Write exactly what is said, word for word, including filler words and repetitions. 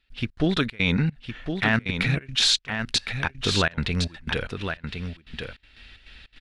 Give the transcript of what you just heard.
He pulled again, he pulled and again, the carriage stopped at the landing window. At the landing window.